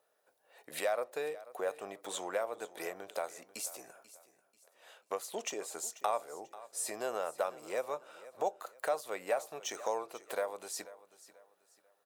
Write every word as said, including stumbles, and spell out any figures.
Вярата е, която ни позволява да приемем тази истина. В случая с Авел, сина на Адам и Ева, Бог казва ясно, че хората трябва да си